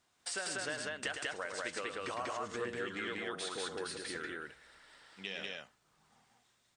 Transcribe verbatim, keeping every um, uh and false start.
sends Zen, Zen death, death threats because, because God, God forbid your leaderboard score disappeared. Yeah. yeah.